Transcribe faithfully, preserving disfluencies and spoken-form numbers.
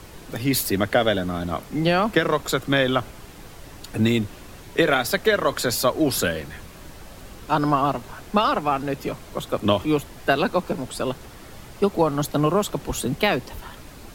hissiä, mä kävelen aina Joo. kerrokset meillä, niin eräässä kerroksessa usein. Anna mä arvaan. Mä arvaan nyt jo, koska no. just tällä kokemuksella joku on nostanut roskapussin käytävään.